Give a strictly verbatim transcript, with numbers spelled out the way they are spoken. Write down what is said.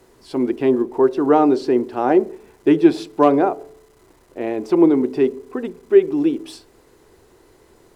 some of the kangaroo courts around the same time, they just sprung up. And some of them would take pretty big leaps.